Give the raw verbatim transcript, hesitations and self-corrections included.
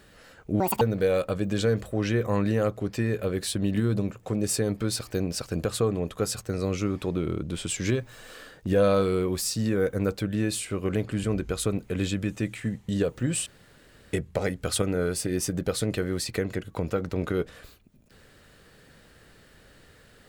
où certaines ben, avaient déjà un projet en lien à côté avec ce milieu, donc connaissaient un peu certaines, certaines personnes, ou en tout cas certains enjeux autour de, de ce sujet. Il y a euh, aussi euh, un atelier sur l'inclusion des personnes L G B T Q I A plus. Et pareil, personne, euh, c'est, c'est des personnes qui avaient aussi quand même quelques contacts. Donc, euh,